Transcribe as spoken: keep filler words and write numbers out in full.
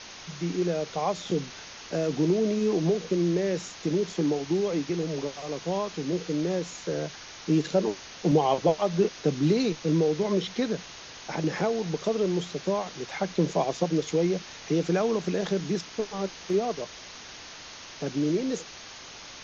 يؤدي الى تعصب جنوني، وممكن ناس تموت في الموضوع، يجي لهم جلطات، وممكن ناس يتخانقوا مع بعض. طب ليه؟ الموضوع مش كده. هنحاول بقدر المستطاع نتحكم في اعصابنا شويه. هي في الاول وفي الاخر دي صناعه رياضه. طب منين